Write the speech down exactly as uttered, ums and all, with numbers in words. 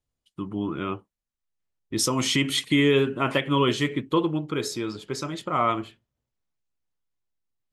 Do, é. E são os chips que a tecnologia que todo mundo precisa, especialmente para armas.